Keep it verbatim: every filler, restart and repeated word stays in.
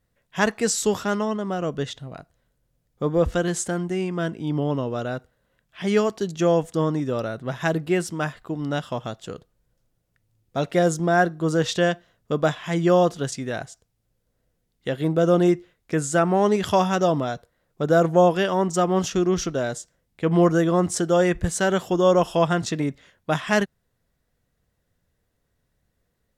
هر که سخنان مرا بشنود و به فرستنده من ایمان آورد حیات جاودانی دارد و هرگز محکوم نخواهد شد، بلکه از مرگ گذشته و به حیات رسیده است. یقین بدانید که زمانی خواهد آمد و در واقع آن زمان شروع شده است که مردگان صدای پسر خدا را خواهند شنید و هر